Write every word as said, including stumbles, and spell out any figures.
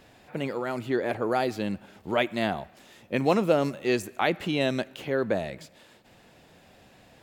happening around here at Horizon right now. And one of them is I P M care bags.